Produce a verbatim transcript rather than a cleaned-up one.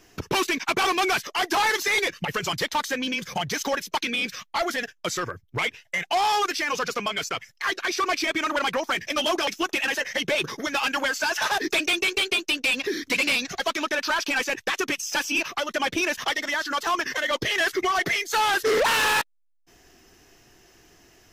posting about Among Us. I'm tired of seeing it. My friends on TikTok send me memes. On Discord, it's fucking memes. I was in a server, right? And all of the channels are just Among Us stuff. I, I showed my champion underwear to my girlfriend, and the logo, I flipped it, and I said, hey, babe, when the underwear says, ding, ding, ding, ding, ding, ding, ding, ding, ding, ding. I fucking looked at a trash can. I said, that's a bit sussy. I looked at my penis. I think of the astronaut's helmet, and I go, penis, more like penis.